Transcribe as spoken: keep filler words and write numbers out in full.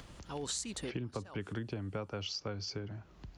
Фильм «Под прикрытием», пятая, шестая серия.